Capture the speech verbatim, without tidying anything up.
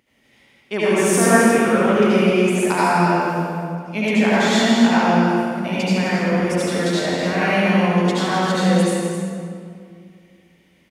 It was sort of the early days of introduction of antimicrobial stewardship, and I know the challenges